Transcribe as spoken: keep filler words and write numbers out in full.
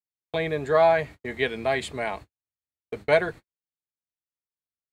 clean and dry, you'll get a nice mount. The better